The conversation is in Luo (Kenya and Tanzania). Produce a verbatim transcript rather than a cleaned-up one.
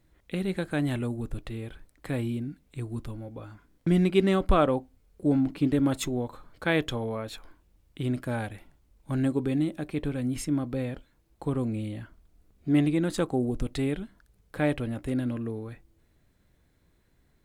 Ere kaka anyalo wuotho tir ka in e wuotho mobam? Min-gi ne oparo kuom kinde machuok, kae to owacho, in kare, onego bed ni aketo ranyisi maber, koro ng'iya. Min-gi nochako wuotho tir, kae to nyathine noluwe.